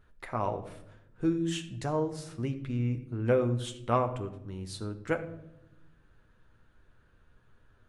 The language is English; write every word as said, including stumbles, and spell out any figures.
Calf, whose dull sleepy low startled me so dread.